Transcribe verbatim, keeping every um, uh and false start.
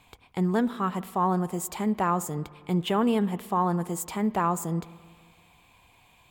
and Limha had fallen with his ten thousand, and Joniam had fallen with his ten thousand.